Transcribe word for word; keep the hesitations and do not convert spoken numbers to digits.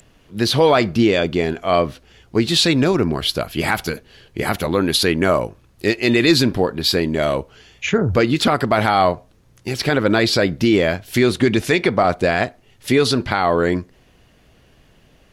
this whole idea again of, well, you just say no to more stuff. You have to, you have to learn to say no. And it is important to say no. Sure. But you talk about how it's kind of a nice idea. Feels good to think about that. Feels empowering.